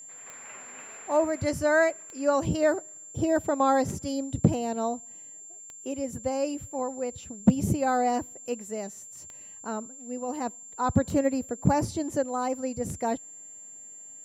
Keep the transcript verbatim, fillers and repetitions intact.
Over dessert, you'll hear, hear from our esteemed panel. It is they for which B C R F exists. Um, we will have opportunity for questions and lively discussion.